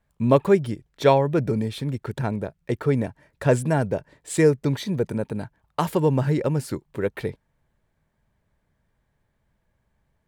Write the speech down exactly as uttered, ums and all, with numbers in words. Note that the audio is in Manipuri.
ꯃꯈꯣꯏꯒꯤ ꯆꯥꯎꯔꯕ ꯗꯣꯅꯦꯁꯟꯒꯤ ꯈꯨꯠꯊꯥꯡꯗ ꯑꯩꯈꯣꯏꯅ ꯈꯥꯖꯅꯥꯗ ꯁꯦꯜ ꯇꯨꯡꯁꯤꯟꯕꯇ ꯅꯠꯇꯅ ꯑꯐꯕ ꯃꯍꯩ ꯑꯃꯁꯨ ꯄꯨꯔꯛꯈ꯭ꯔꯦ!